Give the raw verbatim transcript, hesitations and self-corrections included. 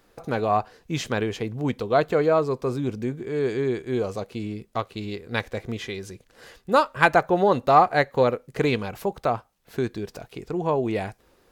meg a ismerőseit bújtogatja, hogy az ott az ürdög, ő, ő, ő az, aki, aki nektek misézik. Na, hát akkor mondta, ekkor Kramer fogta, főtűrte a két ruhaujját,